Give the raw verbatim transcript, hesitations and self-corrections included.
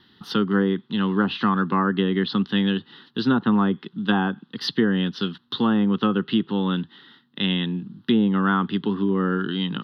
so great, you know, restaurant or bar gig or something. There's there's nothing like that experience of playing with other people and and being around people who are, you know,